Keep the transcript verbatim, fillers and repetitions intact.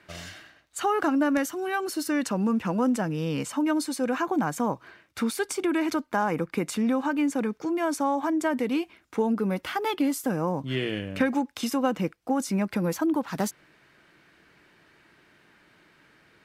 서울 강남의 성형수술 전문 병원장이 성형수술을 하고 나서 도수 치료를 해줬다 이렇게 진료 확인서를 꾸며서 환자들이 보험금을 타내게 했어요. 예. 결국 기소가 됐고 징역형을 선고받았습니다.